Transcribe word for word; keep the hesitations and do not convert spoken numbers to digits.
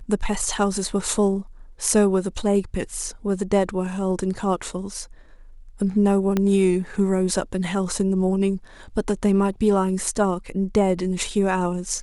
The pest houses were full, so were the plague pits, where the dead were hurled in cartfuls, and no one knew who rose up in health in the morning, but that they might be lying stark and dead in a few hours.